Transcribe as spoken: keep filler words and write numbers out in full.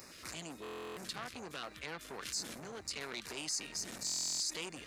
Anyway, I'm talking about airports, military bases, and stadiums.